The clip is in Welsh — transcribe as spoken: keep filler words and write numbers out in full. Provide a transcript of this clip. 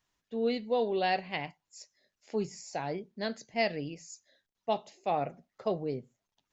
dwy fowler het, phwysau, nantperis, bodffordd, cywydd.